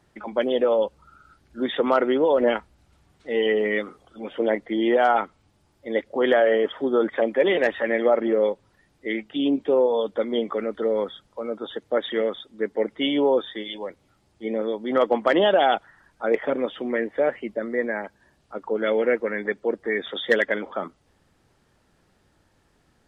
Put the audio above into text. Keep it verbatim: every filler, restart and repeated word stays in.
Mi compañero Luis Omar Vivona, eh, tuvimos una actividad en la Escuela de Fútbol Santa Elena, allá en el barrio El Quinto, también con otros con otros espacios deportivos, y bueno, vino, vino a acompañar, a, a dejarnos un mensaje y también a, a colaborar con el deporte social acá en Luján.